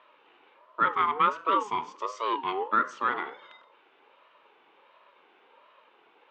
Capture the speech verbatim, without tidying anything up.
What are the best places to see in Botswana?